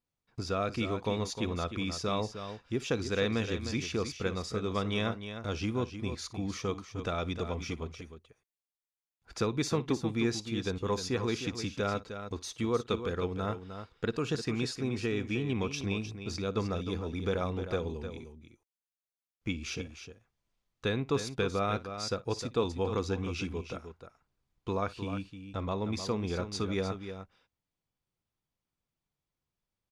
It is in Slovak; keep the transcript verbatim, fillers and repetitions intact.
Za akých okolností ho napísal, je však zrejme, že vzišiel z prenasledovania a životných skúšok v Dávidovom živote. Chcel by som tu uviesť jeden rozsiahlejší citát od Stuarta Perowna, pretože si myslím, že je výnimočný vzhľadom na jeho liberálnu teológiu. Píše: Tento spevák sa ocitol v ohrození života. Plachí a malomyselní radcovia